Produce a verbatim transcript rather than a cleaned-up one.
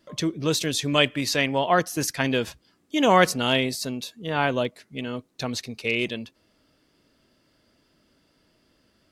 to listeners who might be saying, well, art's this kind of, you know, art's nice. And yeah, I like, you know, Thomas Kinkade and